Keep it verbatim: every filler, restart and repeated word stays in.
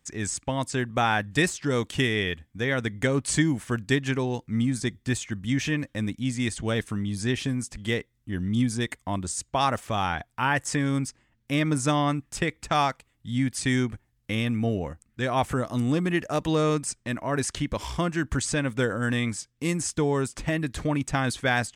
is sponsored by DistroKid. They are the go-to for digital music distribution and the easiest way for musicians to get your music onto Spotify, iTunes, Amazon, TikTok, YouTube, and more. They offer unlimited uploads, and artists keep one hundred percent of their earnings in stores ten to twenty times faster